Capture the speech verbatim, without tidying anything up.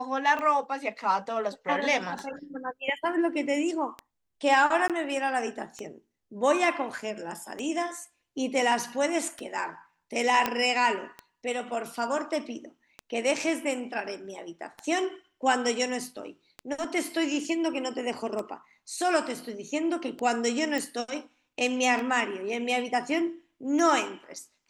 cojo la ropa, se acaban todos los problemas. Mira, ¿sabes lo que te digo? Que ahora me voy a ir a la habitación. Voy a coger las salidas y te las puedes quedar. Te las regalo. Pero por favor te pido que dejes de entrar en mi habitación cuando yo no estoy. No te estoy diciendo que no te dejo ropa. Solo te estoy diciendo que cuando yo no estoy, en mi armario y en mi habitación, no entres.